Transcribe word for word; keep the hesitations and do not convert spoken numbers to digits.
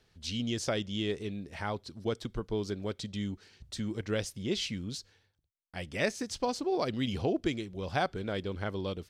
genius idea in how to, what to propose and what to do to address the issues, I guess it's possible. I'm really hoping it will happen. I don't have a lot of